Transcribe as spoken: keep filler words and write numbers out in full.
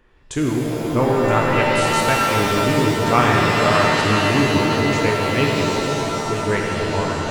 Two, no, not yet suspecting the real time guards in the room which they were making, was greatly alarmed.